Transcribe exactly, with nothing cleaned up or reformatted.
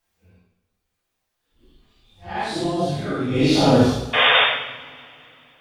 Tax laws vary based on